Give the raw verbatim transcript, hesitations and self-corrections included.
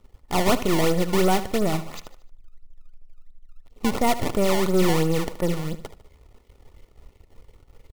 I reckon they would be like the rest. He sat staring gloomily into the night.